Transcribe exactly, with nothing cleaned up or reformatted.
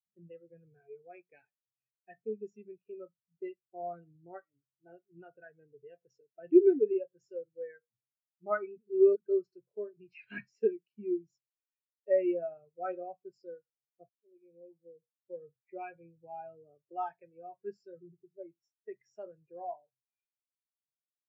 and they were going to marry a white guy. I think this even came up a bit on Martin. Not, not that I remember the episode, but I do remember the episode where Martin goes to court and he tries to accuse a uh, white officer of pulling him over for driving while uh, black, and the officer, who's a very thick southern drawl,